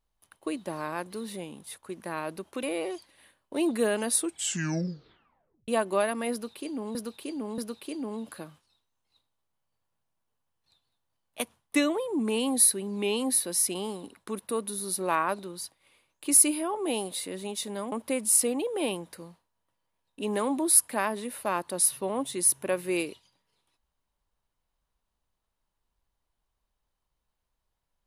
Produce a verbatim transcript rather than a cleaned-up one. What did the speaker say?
Cuidado, gente, cuidado, porque o engano é sutil. E agora mais do que nunca, do que nunca, do que nunca. É tão imenso, imenso assim, por todos os lados, que se realmente a gente não ter discernimento e não buscar de fato as fontes para ver